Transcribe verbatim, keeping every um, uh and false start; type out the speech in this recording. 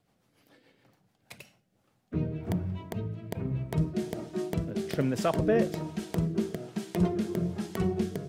Let's trim this up a bit.